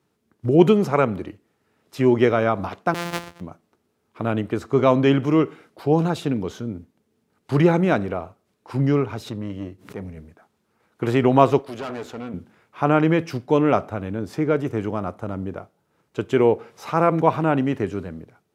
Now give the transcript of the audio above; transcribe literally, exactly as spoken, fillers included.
모든 사람들이 지옥에 가야 마땅하지만 하나님께서 그 가운데 일부를 구원하시는 것은 불의함이 아니라 긍휼하심이기 때문입니다. 그래서 이 로마서 구 장에서는 하나님의 주권을 나타내는 세 가지 대조가 나타납니다. 첫째로 사람과 하나님이 대조됩니다.